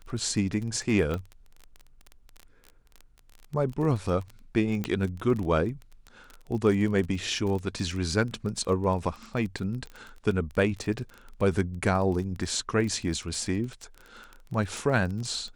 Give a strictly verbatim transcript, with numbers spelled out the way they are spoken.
proceedings here. My brother, being in a good way, although you may be sure that his resentments are rather heightened than abated by the galling disgrace he has received, my friends,